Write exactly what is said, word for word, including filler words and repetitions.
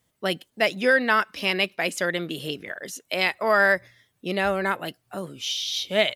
like that you're not panicked by certain behaviors and, or, you know, or not like, oh shit,